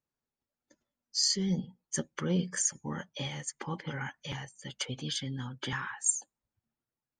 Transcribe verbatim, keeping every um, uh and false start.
Soon the breaks were as popular as the traditional jazz.